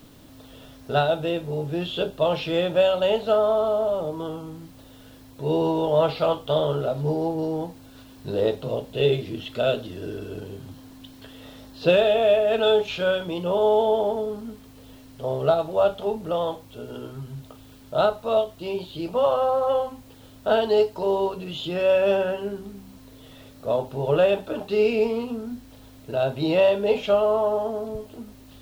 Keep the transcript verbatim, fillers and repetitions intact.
L'avez-vous vu se pencher vers les hommes pour, en chantant l'amour, les porter jusqu'à Dieu? C'est le cheminot dont la voix troublante apporte ici-bas un écho du ciel. Quand pour les petits la vie est méchante,